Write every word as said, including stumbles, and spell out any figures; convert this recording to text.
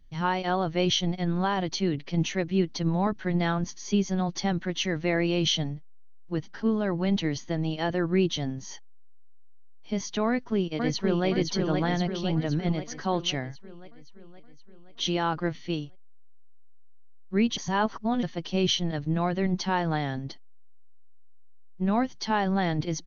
high elevation and latitude contribute to more pronounced seasonal temperature variation, with cooler winters than the other regions. Historically, it is related to the Lanna Kingdom and its culture. Geography. Region South quantification of northern Thailand. North Thailand is